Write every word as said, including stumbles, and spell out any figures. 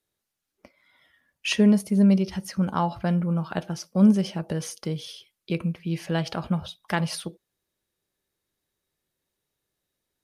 Schön ist diese Meditation auch, wenn du noch etwas unsicher bist, dich irgendwie vielleicht auch noch gar nicht so